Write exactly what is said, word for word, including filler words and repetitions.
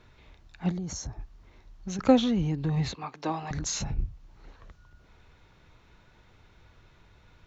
алиса закажи еду из макдональдса